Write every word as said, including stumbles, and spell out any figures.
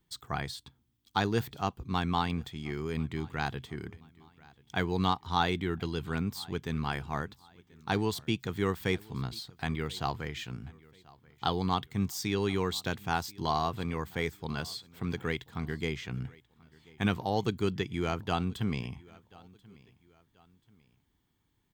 Christ, I lift up my mind to you in due gratitude. I will not hide your deliverance within my heart. I will speak of your faithfulness and your salvation. I will not conceal your steadfast love and your faithfulness from the great congregation, and of all the good that you have done to me.